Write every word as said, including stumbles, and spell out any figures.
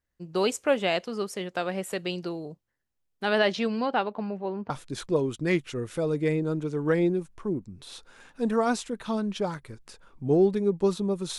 dois projetos, ou seja, eu estava recebendo. Na verdade, uma eu estava como voluntária. Half-disclosed nature fell again under the reign of prudence, and her astrakhan jacket, moulding a bosom of a